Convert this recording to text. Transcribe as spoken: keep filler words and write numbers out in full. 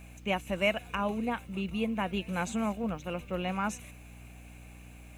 de acceder a una vivienda digna. Son algunos de los problemas